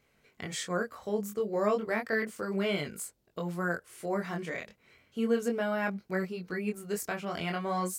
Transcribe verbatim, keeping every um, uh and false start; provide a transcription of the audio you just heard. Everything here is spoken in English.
And Shork holds the world record for wins, over four hundred. He lives in Moab, where he breeds the special animals